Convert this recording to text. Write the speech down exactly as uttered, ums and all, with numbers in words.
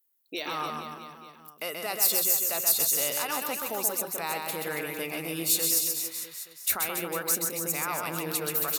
Yeah, um, yeah, yeah, yeah. It, that's, that's just that's just it. I don't think Cole's like a bad kid or anything. I think he's just trying to work some things out, and he was really frustrated